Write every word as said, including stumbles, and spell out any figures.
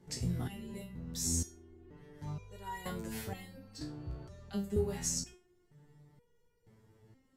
in my lips that I am the friend of the West.